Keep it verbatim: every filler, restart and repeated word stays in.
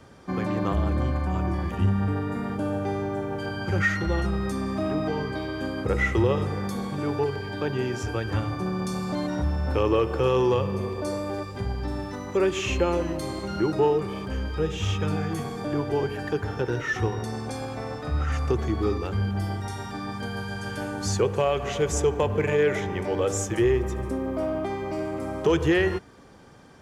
поминание о любви. Прошла любовь, прошла любовь, по ней звонят колокола. Прощай, любовь, прощай, любовь, как хорошо, что ты была. Все так же, все по-прежнему на свете. То день